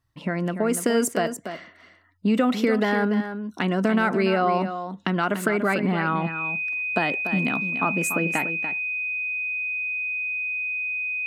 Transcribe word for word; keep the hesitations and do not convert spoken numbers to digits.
hearing the, hearing voices, the voices, but, but you don't, you hear, don't them. hear them. I know they're, I know not, they're real. not real. I'm not afraid, I'm not afraid right, now. right now. But, but you know, you know obviously, obviously that, that